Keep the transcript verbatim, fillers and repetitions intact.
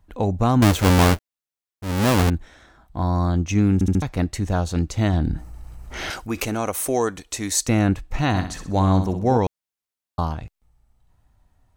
Obama's remark to Millen on June second, two thousand ten. We cannot afford to stand pat while the world lies.